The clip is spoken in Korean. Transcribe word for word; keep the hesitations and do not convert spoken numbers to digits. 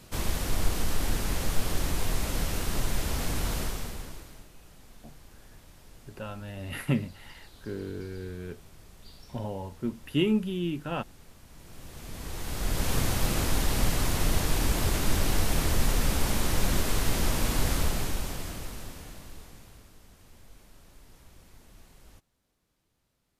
그 다음에 그, 어, 그 비행기가